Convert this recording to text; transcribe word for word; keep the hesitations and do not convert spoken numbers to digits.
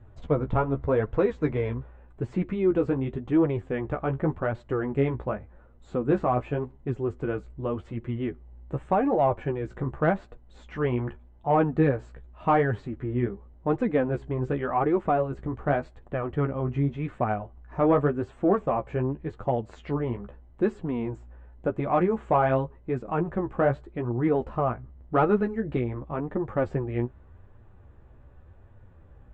So by the time the player plays the game, the C P U doesn't need to do anything to uncompress during gameplay. So this option is listed as low C P U. The final option is compressed, streamed, on disk, higher C P U. Once again, this means that your audio file is compressed down to an O G G file. However, this fourth option is called streamed. This means that the audio file is uncompressed in real time, rather than your game uncompressing the